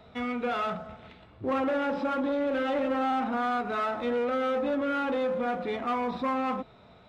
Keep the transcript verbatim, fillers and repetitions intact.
ولا سبيل إلى هذا إلا بمعرفة أوصاف